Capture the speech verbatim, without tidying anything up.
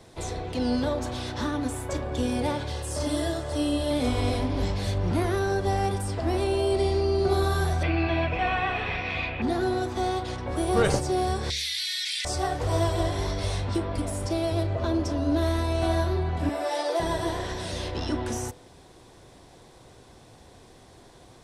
I'ma stick it out till the end. Now that it's raining more than ever, know that we're still each other. You could stand under my umbrella. You could